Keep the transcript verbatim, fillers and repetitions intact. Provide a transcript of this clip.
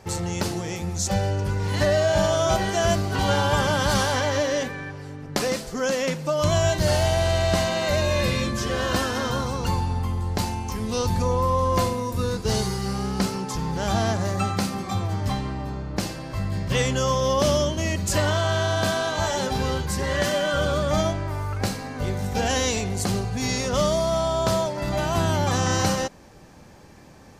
Need wings, help them fly. They pray for an angel to look over them tonight. They know only time will tell if things will be alright.